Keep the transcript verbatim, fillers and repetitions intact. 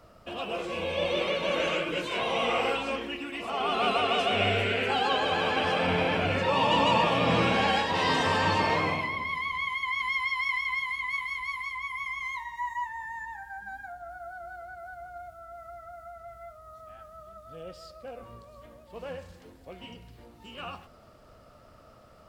Scherzo de follia